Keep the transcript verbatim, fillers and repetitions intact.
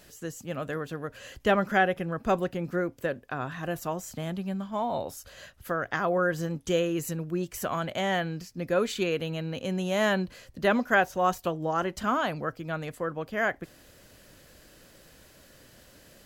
This, you know, there was a re- Democratic and Republican group that uh, had us all standing in the halls for hours and days and weeks on end negotiating. And in the end, the Democrats lost a lot of time working on the Affordable Care Act.